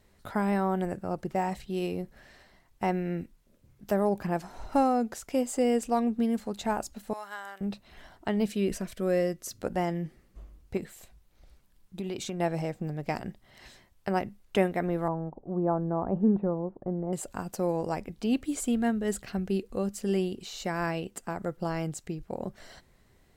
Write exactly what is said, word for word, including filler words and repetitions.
cry on and that they'll be there for you. Um, they're all kind of hugs, kisses, long meaningful chats beforehand, and a few weeks afterwards, but then poof, you literally never hear from them again. And like, don't get me wrong, we are not angels in this at all. Like, D P C members can be utterly shite at replying to people.